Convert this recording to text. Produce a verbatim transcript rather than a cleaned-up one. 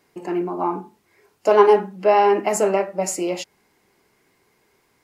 magam. Talán ebben ez a legveszélyesebb.